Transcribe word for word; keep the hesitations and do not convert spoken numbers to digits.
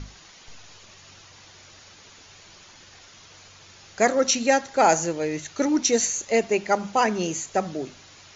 Короче, я отказываюсь. Круче с этой компанией с тобой.